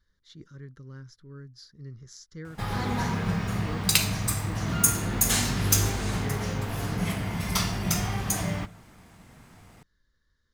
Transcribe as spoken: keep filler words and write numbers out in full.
She uttered the last words in an hysterical